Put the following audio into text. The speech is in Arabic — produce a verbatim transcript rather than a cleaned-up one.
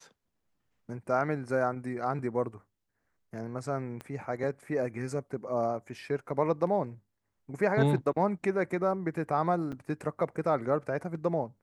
انت عامل زي عندي عندي برضو. يعني مثلا في حاجات، في اجهزه بتبقى في الشركه بره الضمان، وفي حاجات في امم. الضمان كده كده بتتعمل، بتتركب قطع الغيار بتاعتها في الضمان.